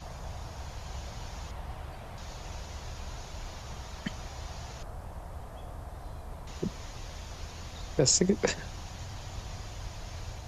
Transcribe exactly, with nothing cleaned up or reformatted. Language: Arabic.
بس كده.